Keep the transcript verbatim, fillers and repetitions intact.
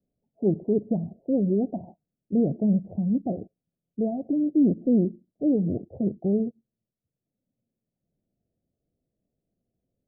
此图甲士五百，列阵城北，辽兵必溃，魏武退归。